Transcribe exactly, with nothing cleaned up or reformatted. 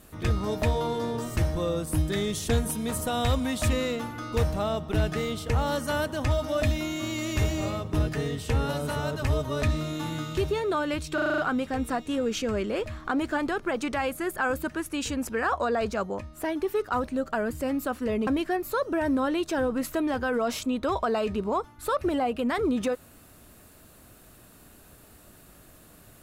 superstitions মিশামিশে কোথা প্রদেশ আজাদ হো বলি प्रदेश आजाद हो बोली कितिया नॉलेज तो आमी खान साथी होइसे होइले आमी खान तो प्रेजुडाइसेस और सुपरस्टिशंस बरा ओलाई जाबो साइंटिफिक आउटलुक और सेंस ऑफ लर्निंग आमी खान सब बरा नॉलेज और विस्डम लगा रोशनी तो ओलाई दिबो सब मिलाई के ना निजो